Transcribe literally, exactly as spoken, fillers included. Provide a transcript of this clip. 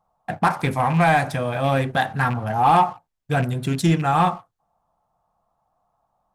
Bạn bắt cái phóng ra, trời ơi bạn nằm ở đó gần những chú chim đó.